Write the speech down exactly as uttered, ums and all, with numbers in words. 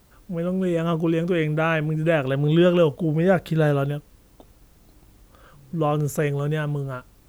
ไม่ต้องเลี้ยงอ่ะกูเลี้ยงตัวเองได้มึงจะแดกอะไรมึงเลือกเลยกูไม่อยากกินอะไรแล้วเนี่ยรอจนเซ็งแล้วเนี่ยมึงอ่ะ